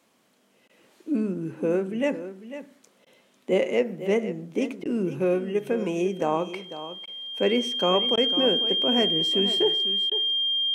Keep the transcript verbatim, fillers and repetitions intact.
Uhøvelig. Det er veldig uhøvelig for meg i dag, for jeg skal på et møte på Herreshuset.